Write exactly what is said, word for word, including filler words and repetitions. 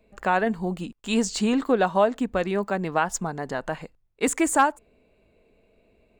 कारण होगी कि इस झील को लाहौल की परियों का निवास माना जाता है। इसके साथ